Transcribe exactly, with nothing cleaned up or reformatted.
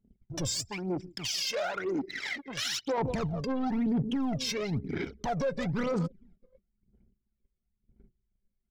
Достанет кошары, что под бурей летучей, под этой грозой